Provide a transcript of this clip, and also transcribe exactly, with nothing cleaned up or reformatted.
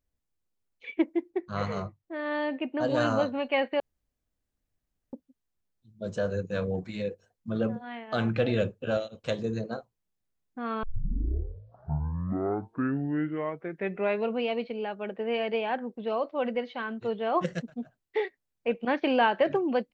हाँ हाँ। हाँ, कितनों अरे को इस बस हाँ, में कैसे। बचा देते हैं वो भी है। मतलब हाँ यार। अनकर ही रख रख- खेलते थे ना। हाँ, चिल्लाते हुए जो आते थे ड्राइवर भैया भी चिल्ला पड़ते थे, अरे यार रुक जाओ थोड़ी देर, शांत हो जाओ। इतना चिल्लाते तुम